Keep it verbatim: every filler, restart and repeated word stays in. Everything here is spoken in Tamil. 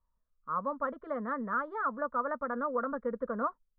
அவன் படிக்கலன்னா நான் ஏன் அவ்ளோ கவலைப்படணும், உடம்ப கெடுத்துக்கணும்?